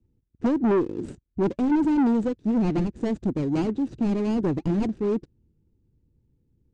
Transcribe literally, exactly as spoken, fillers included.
Good news! With Amazon Music, you have access to the largest catalog of ad-free